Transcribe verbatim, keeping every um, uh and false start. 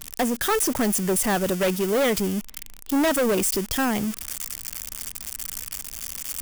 As a consequence of this habit of regularity, he never wasted time.